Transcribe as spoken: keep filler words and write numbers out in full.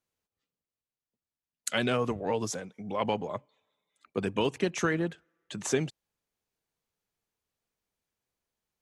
I know the world is ending, blah, blah, blah. But they both get traded to the same